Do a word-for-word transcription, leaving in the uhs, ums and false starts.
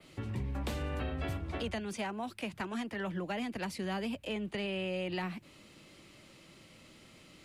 Y te anunciamos que estamos entre los lugares, entre las ciudades, entre las